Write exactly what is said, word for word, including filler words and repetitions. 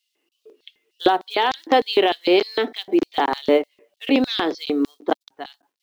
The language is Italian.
La pianta di Ravenna capitale rimase immutata.